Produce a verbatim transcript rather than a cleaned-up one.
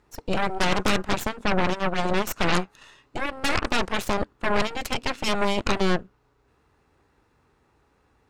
You are not a bad person for wanting a really nice car. You are not a bad person for wanting to take your family on a